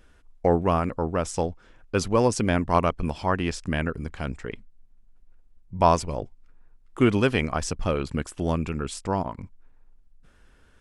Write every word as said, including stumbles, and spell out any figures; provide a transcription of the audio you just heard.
or run or wrestle, as well as a man brought up in the heartiest manner in the country. Boswell. Good living, I suppose, makes the Londoners strong.